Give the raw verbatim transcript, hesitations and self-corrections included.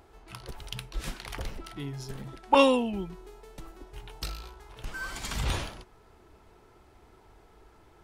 Easy. Boom!